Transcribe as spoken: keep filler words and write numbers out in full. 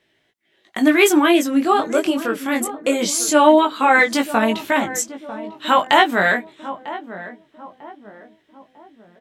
And the reason why is when we go out looking for friends, it is so hard to find friends. However,